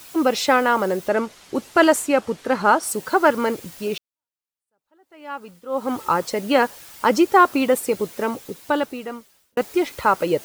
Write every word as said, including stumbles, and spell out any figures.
वर्षाणाम् अनन्तरम् उत्पलस्य पुत्रः सुखवर्मन् इत्येषः सफलतया विद्रोहम् आचर्य अजितापीडस्य पुत्रम् उत्पलपीडं प्रत्यष्ठापयत्।